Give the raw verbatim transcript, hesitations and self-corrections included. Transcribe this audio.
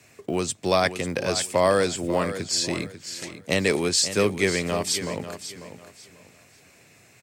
was blackened as far as one could see, and it was still giving off smoke.